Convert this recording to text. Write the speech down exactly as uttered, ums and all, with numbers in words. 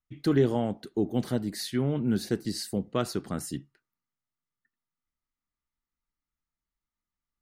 tolérante aux contradictions ne satisfont pas ce principe.